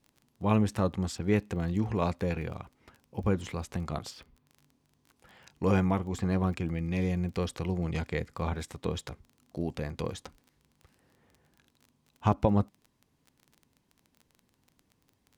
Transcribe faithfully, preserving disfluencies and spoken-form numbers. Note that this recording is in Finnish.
valmistautumassa viettämään juhla-ateriaa opetuslasten kanssa. Luen Markuksen evankeliumin neljännentoista luvun jakeet kaksitoista kuusitoista. Happamat